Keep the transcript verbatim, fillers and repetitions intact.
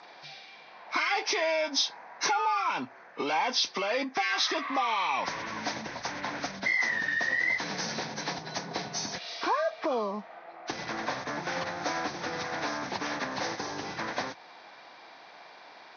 Hi, kids. Come on. Let's play basketball. Purple.